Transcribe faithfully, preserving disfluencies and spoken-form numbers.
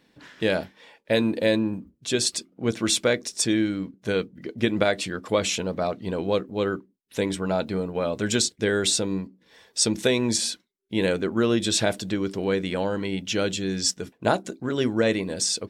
Yeah. And and just with respect to the getting back to your question about, you know, what what are things we're not doing well, there just there are some some things, you know, that really just have to do with the way the Army judges the not the really readiness.